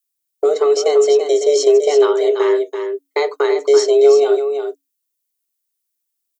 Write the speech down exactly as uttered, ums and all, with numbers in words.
如同现今笔记型电脑一般，该款机型拥有